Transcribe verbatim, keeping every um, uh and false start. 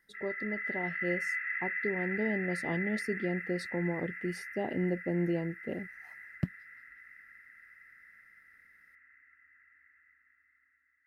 cortometrajes, actuando en los años siguientes como artista independiente.